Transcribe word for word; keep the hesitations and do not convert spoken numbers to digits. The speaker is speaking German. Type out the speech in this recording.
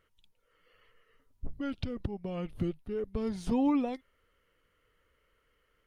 Mit Tempomat wird mir immer so lang.